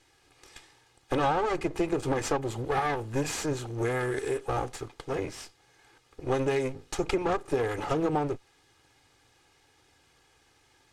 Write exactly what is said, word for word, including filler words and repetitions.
And all I could think of to myself was, wow, this is where it all took place. When they took him up there and hung him on the